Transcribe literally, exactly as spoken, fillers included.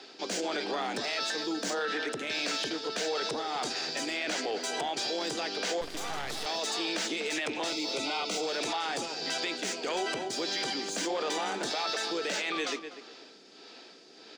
My corner grind, absolute murder the game, should report a crime. An animal, on point like a porcupine. Y'all teams getting that money, but not more than mine. You think you're dope? What'd you do? Store the line, about to put an end to the